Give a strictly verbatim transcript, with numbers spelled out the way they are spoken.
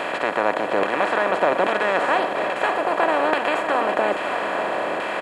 いただきております。ライムスター歌丸です。はい、さあここからはゲストを迎え